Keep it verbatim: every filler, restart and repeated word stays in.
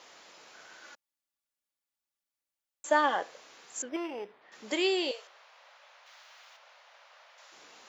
сад, свет, дрель.